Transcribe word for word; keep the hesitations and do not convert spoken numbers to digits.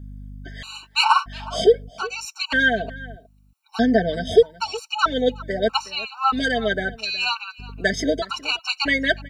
ほんとに好きな、なんだろうな、ほんとに好きなものって、まだまだ、だ仕事は仕事ないなって